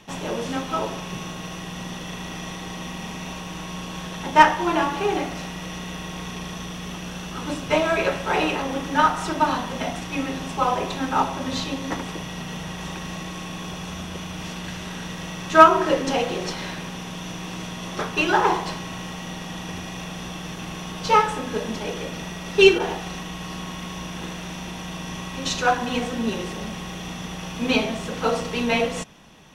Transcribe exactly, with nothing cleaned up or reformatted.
There was no hope. At that point, I panicked. I was very afraid I would not survive the next few minutes while they turned off the machines. Drum couldn't take it. He left. Jackson couldn't take it. He left. It struck me as amusing. Men are supposed to be made of